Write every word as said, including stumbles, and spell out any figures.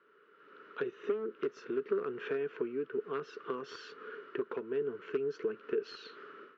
I think it's a little unfair for you to ask us to comment on things like this.